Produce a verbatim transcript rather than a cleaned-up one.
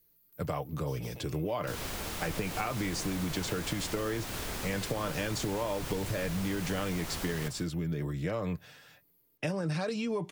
about going into the water. I think obviously we just heard two stories. Antoine and Soral both had near drowning experiences when they were young. Ellen, how do you